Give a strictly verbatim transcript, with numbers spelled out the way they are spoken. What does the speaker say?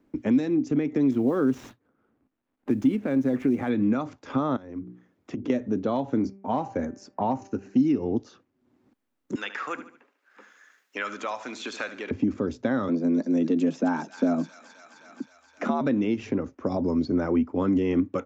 And then to make things worse, the defense actually had enough time to get the Dolphins' offense off the field, and they couldn't. You know, the Dolphins just had to get a few first downs, and, and they did just that. So, combination of problems in that week one game, but